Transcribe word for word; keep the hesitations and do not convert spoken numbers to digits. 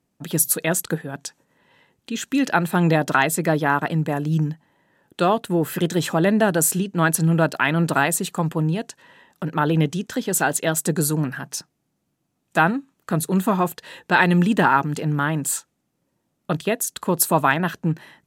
habe ich es zuerst gehört. Die spielt Anfang der dreißiger Jahre in Berlin. Dort, wo Friedrich Holländer das Lied neunzehnhunderteinunddreißig komponiert und Marlene Dietrich es als erste gesungen hat. Dann, ganz unverhofft, bei einem Liederabend in Mainz. Und jetzt, kurz vor Weihnachten,